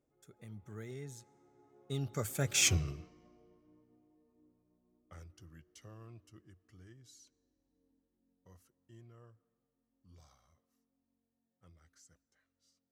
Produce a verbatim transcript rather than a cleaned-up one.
to embrace imperfection and to return to a place of inner love and acceptance.